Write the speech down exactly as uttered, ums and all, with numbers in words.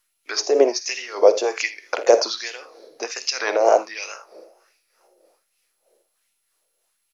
Beste ministerio batzuekin erkatuz gero, defentsarena handia da.